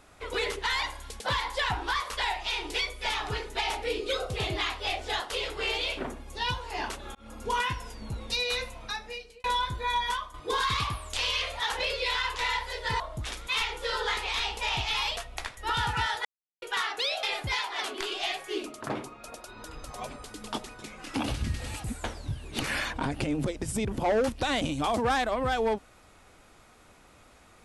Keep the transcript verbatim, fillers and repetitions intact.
With us, but your mustard in this sandwich, baby, you cannot catch up. Get with it. Tell him, what is a P G R girl? What is a P G R girl, sister? Attitude like an A K A, roll roll like five B, and step like D S C. I can't wait to see the whole thing. All right, all right, well.